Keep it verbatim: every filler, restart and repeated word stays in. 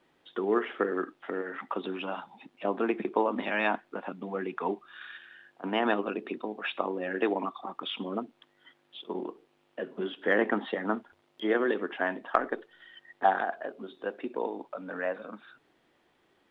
stores for for because there was a elderly people in the area that had nowhere to go, and them elderly people were still there at one o'clock this morning. So it was very concerning. Whoever they were trying to target, uh, it was the people and the residents